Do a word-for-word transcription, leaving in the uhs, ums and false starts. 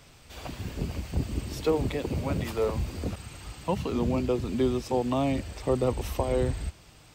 Still getting windy though. Hopefully the wind doesn't do this all night. It's hard to have a fire.